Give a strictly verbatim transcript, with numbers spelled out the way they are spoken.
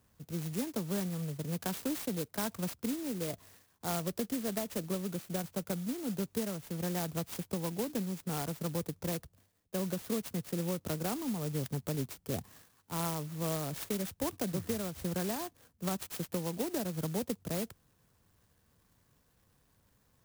президента, вы о нем наверняка слышали, как восприняли а, вот такие задачи от главы государства Кабмину. До первого февраля двадцать шестого года нужно разработать проект долгосрочной целевой программы молодежной политики, а в сфере спорта до первого февраля двадцать шестого года разработать проект